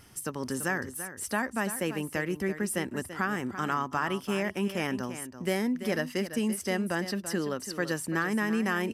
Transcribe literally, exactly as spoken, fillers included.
Desserts. Start by saving thirty-three percent with Prime on all body care and candles. Then get a fifteen-stem bunch of tulips for just nine ninety-nine